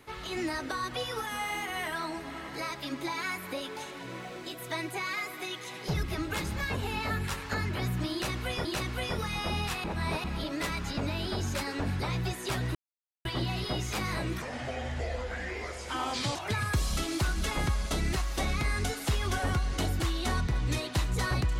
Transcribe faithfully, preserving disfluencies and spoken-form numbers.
In the Barbie world, life in plastic, it's fantastic. You can brush my hair, undress me every everywhere. My imagination, life is your creation. I'm lost in the bed in a fantasy world. Dress me up, make it tight,